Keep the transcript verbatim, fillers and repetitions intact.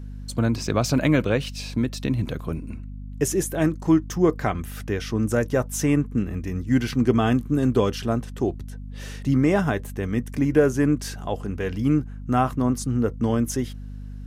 Korrespondent Sebastian Engelbrecht mit den Hintergründen. Es ist ein Kulturkampf, der schon seit Jahrzehnten in den jüdischen Gemeinden in Deutschland tobt. Die Mehrheit der Mitglieder sind, auch in Berlin, nach neunzehnhundertneunzig